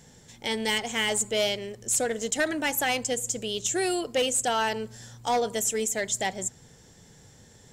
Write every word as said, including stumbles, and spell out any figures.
And that has been sort of determined by scientists to be true based on all of this research that has